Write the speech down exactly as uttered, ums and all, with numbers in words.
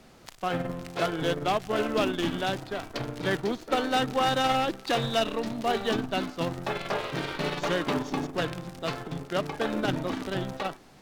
Ay, ya le da vuelo al hilacha, le gusta la guaracha, la rumba y el danzón. Según sus cuentas cumplió apenas los treinta.